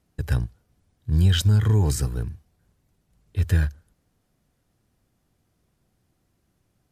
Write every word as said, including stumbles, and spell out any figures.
там нежно-розовым. Это